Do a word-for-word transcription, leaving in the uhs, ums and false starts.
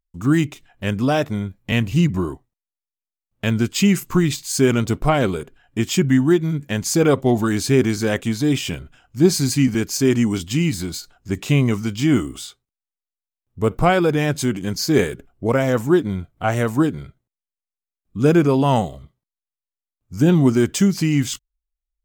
Greek, and Latin, and Hebrew. And the chief priest said unto Pilate, It should be written and set up over his head his accusation, This is he that said he was Jesus, the King of the Jews. But Pilate answered and said, What I have written, I have written. Let it alone. Then were there two thieves